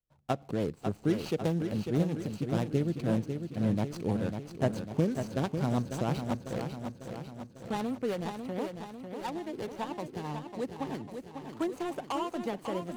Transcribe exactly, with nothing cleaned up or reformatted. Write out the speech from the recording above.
Upgrade for free shipping and three hundred sixty-five day returns on your next order. That's quince.com slash upgrade. Planning for your next trip? Elevate your travel style with Quince. Quince has all the jet-setting